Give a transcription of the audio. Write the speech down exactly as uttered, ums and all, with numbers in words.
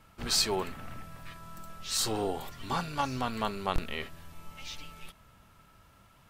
Mission. So, Mann, Mann, Mann, Mann, Mann, ey.